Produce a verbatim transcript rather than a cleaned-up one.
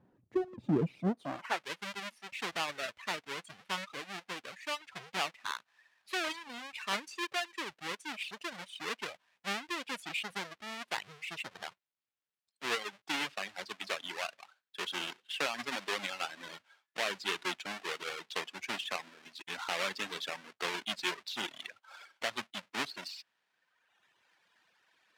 中铁时局泰国分公司受到了泰国警方和议会的双重调查。作为一名长期关注国际时政的学者，您对这起事件的第一反应是什么呢？我第一反应还是比较意外吧，就是虽然这么多年来呢，外界对中国的走出去项目以及海外建设项目都一直有质疑啊，但是以如此